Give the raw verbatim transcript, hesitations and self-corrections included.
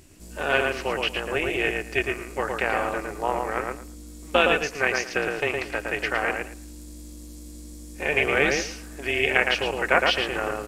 Unfortunately, it didn't work out in the long run, but it's nice to think that they tried. Anyways, the actual production of